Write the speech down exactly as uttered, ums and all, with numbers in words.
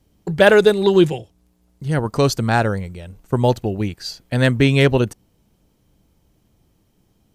We're better than Louisville. Yeah, we're close to mattering again for multiple weeks. And then being able to